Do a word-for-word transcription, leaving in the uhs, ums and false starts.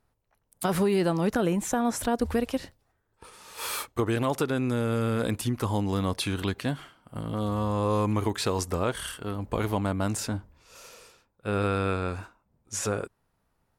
Maar voel je je dan nooit alleen staan als straathoekwerker? We proberen altijd in, uh, in team te handelen natuurlijk. Hè. Uh, maar ook zelfs daar, uh, een paar van mijn mensen... Uh, ze,